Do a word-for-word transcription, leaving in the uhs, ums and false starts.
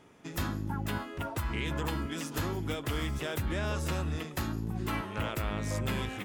И друг без друга быть обязаны на разных